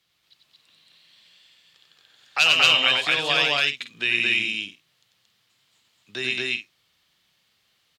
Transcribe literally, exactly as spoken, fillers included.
I don't know. I, don't know. I feel, I feel like, like the the, the